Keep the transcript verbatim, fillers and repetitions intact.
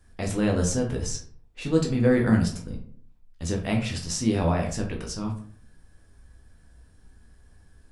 As Layla said this, she looked at me very earnestly, as if anxious to see how I accepted this offer.